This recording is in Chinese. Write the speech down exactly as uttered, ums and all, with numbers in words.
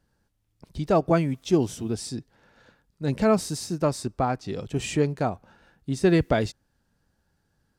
提到关于救赎的事。那你看到十四到十八节、哦、就宣告以色列百姓